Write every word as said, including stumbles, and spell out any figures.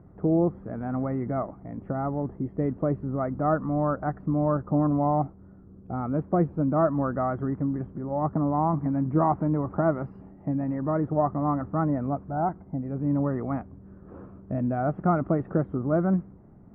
tools, and then away you go. And traveled. He stayed places like Dartmoor, Exmoor, Cornwall. Um, there's places in Dartmoor, guys, where you can just be walking along and then drop into a crevice, and then your buddy's walking along in front of you and look back, and he doesn't even know where you went. And uh, that's the kind of place Chris was living.